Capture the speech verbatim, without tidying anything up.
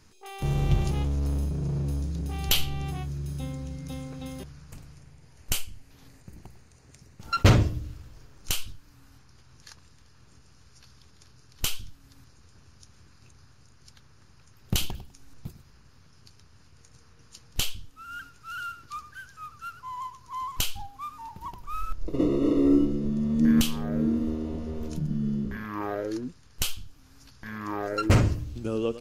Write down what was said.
No look.